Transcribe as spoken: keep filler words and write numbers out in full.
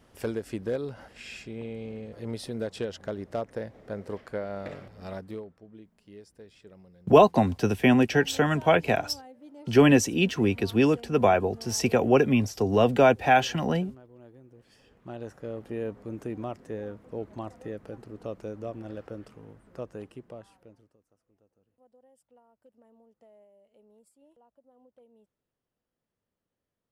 fel de fidel și emisiuni de aceeași calitate, pentru că radio public este și rămâne. Welcome to the Family Church Sermon Podcast. Join us each week as we look to the Bible to seek out what it means to love God passionately. Mai ales că e întâi martie, opt martie pentru toate doamnele, pentru toată echipa și pentru toți ascultătorii. Vă doresc la cât mai multe emisii, la cât mai multe emisii.